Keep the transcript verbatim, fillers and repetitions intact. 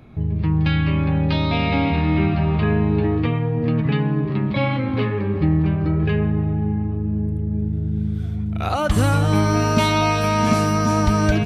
आधा